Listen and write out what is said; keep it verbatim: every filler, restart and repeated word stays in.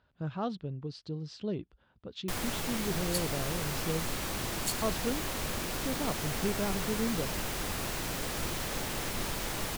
Her husband was still asleep, but she pushed him with her elbow and said, "Husband, get up and peep out of the window."